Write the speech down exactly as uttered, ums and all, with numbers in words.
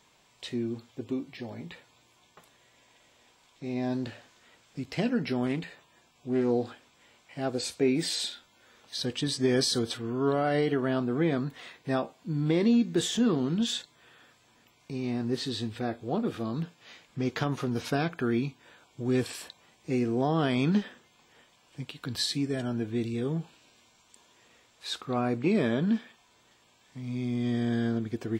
to the boot joint. And the tender joint will have a space such as this, so it's right around the rim. Now, many bassoons, and this is in fact one of them, may come from the factory with a line, I think you can see that on the video, scribed in, and let me get the